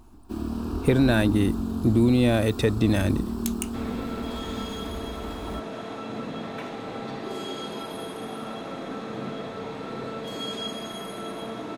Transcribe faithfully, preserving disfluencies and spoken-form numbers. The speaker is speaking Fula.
hirnaange duniya e teddinaande.